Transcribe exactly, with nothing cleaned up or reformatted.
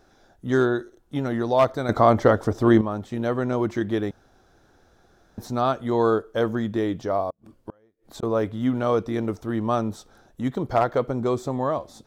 You're, you know, you're locked in a contract for three months. You never know what you're getting. It's not your everyday job, right? So like, you know, at the end of three months, you can pack up and go somewhere else.